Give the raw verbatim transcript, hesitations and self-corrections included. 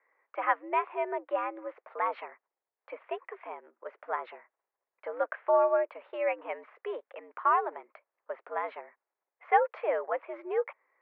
To have met him again was pleasure. To think of him was pleasure. To look forward to hearing him speak in Parliament was pleasure. So too was his new